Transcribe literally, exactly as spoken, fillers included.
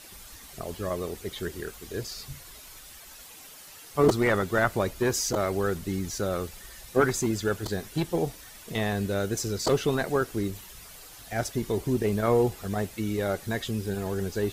I'll draw a little picture here for this. Suppose we have a graph like this uh, where these uh, vertices represent people, and uh, this is a social network. We've asked people who they know. There might be uh, connections in an organization